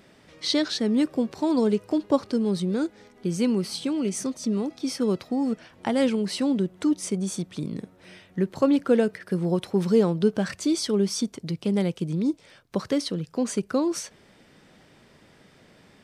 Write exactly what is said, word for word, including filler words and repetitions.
cherche à mieux comprendre les comportements humains, les émotions, les sentiments qui se retrouvent à la jonction de toutes ces disciplines. Le premier colloque que vous retrouverez en deux parties sur le site de Canal Académie portait sur les conséquences